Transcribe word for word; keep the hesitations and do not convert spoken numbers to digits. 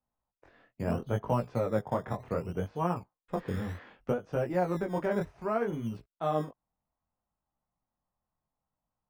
Yeah, they're quite uh, they're quite cutthroat with this. Wow, fucking hell. But uh, yeah, a little bit more Game of Thrones. Um,